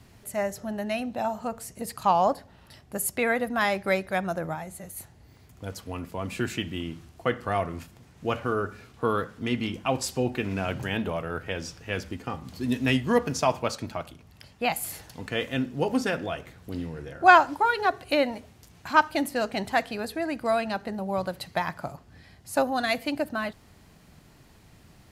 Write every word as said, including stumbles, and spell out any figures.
It says, when the name Bell Hooks is called, the spirit of my great-grandmother rises. That's wonderful. I'm sure she'd be quite proud of what her her maybe outspoken uh, granddaughter has has become. Now, you grew up in Southwest Kentucky. Yes. Okay, and what was that like when you were there? Well, growing up in Hopkinsville, Kentucky was really growing up in the world of tobacco. So when I think of my